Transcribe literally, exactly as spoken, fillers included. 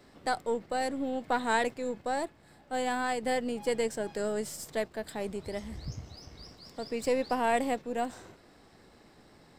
तो ऊपर हूँ पहाड़ के ऊपर, और यहाँ इधर नीचे देख सकते हो इस टाइप का खाई दिख रहा है, और पीछे भी पहाड़ है पूरा।